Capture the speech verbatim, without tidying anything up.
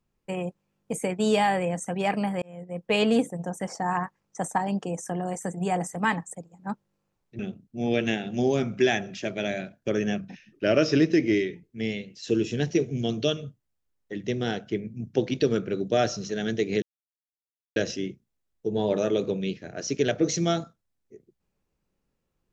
eh, ese día de ese viernes de, de pelis, entonces ya, ya saben que solo ese día a la semana sería, ¿no? No, muy buena, muy buen plan ya para coordinar. La verdad, Celeste, que me solucionaste un montón el tema que un poquito me preocupaba, sinceramente, que es el así, cómo abordarlo con mi hija. Así que la próxima